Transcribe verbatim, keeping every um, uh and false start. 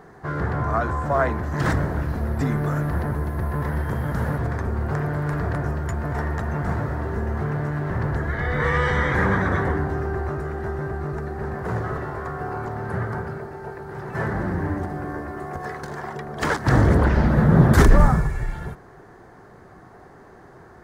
I'll find you, demon.